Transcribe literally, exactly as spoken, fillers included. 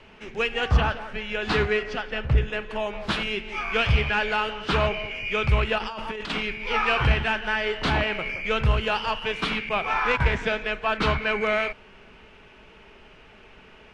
When you chat for your lyrics, chat them till them complete. You're in a long jump, you know you have to leave. In your bed at night time, you know you have to sleep. In case you never know me work.